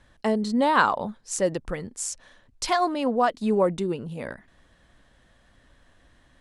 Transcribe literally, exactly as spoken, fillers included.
"And now," said the prince, "tell me what you are doing here."